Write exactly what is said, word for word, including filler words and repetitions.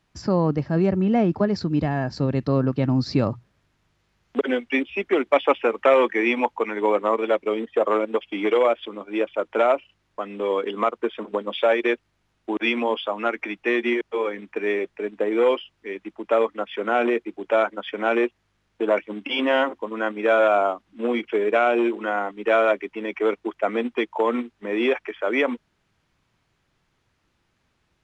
caso de Javier Milei, ¿cuál es su mirada sobre todo lo que anunció? Bueno, en principio el paso acertado que dimos con el gobernador de la provincia, Rolando Figueroa, hace unos días atrás, cuando el martes en Buenos Aires pudimos aunar criterio entre treinta y dos eh, diputados nacionales, diputadas nacionales de la Argentina, con una mirada muy federal, una mirada que tiene que ver justamente con medidas que sabíamos